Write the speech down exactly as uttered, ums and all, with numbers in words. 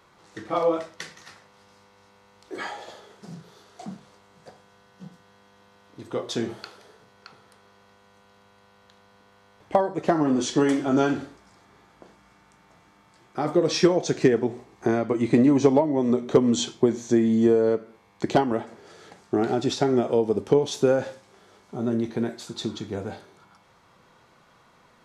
the power you've got to power up the camera and the screen, and then I've got a shorter cable, uh, but you can use a long one that comes with the uh, the camera. Right, I just hang that over the post there, and then you connect the two together.